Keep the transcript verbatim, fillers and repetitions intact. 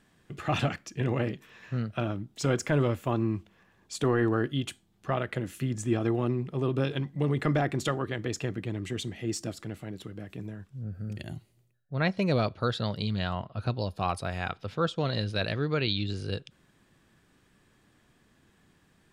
product in a way. Hmm. Um, so it's kind of a fun story where each product kind of feeds the other one a little bit. And when we come back and start working on Basecamp again, I'm sure some Hey stuff's going to find its way back in there. Mm-hmm. Yeah. When I think about personal email, a couple of thoughts I have. The first one is that everybody uses it